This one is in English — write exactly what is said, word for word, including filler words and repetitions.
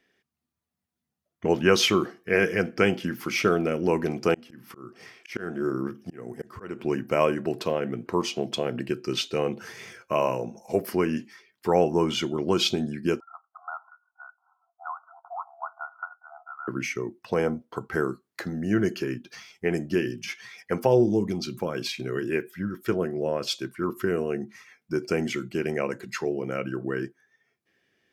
Well, yes, sir. And, and thank you for sharing that, Logan. Thank you for sharing your, you know, incredibly valuable time and personal time to get this done. Um, hopefully, for all those that were listening, you get every show. Plan, prepare, communicate, and engage. And follow Logan's advice. You know, if you're feeling lost, if you're feeling that things are getting out of control and out of your way,